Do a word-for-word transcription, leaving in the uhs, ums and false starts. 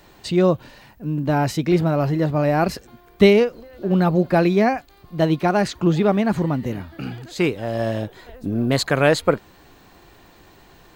de ciclisme de les Illes Balears té una vocalia dedicada exclusivament a Formentera. Sí, eh, més que res perquè